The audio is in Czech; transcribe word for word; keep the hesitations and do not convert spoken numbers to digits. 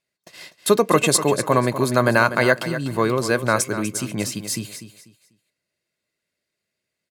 Co to pro českou ekonomiku znamená a jaký vývoj lze v následujících měsících